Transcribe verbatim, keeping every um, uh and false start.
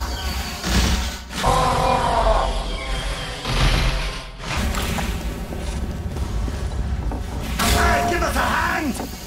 Hey, give us a hand!